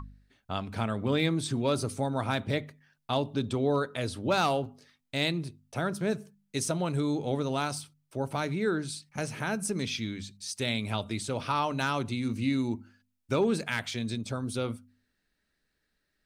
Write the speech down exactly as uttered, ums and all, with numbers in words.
Um, Connor Williams, who was a former high pick, out the door as well. And Tyron Smith is someone who over the last four or five years has had some issues staying healthy. So how now do you view those actions in terms of